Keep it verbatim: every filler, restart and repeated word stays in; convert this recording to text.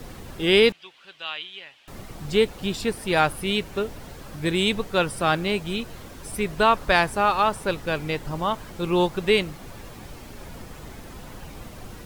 एह् दुखदाई ऐ जे किश सियासी हित गरीब करसानें गी सिद्धा पैसा हासल करने थमां रोकदे न।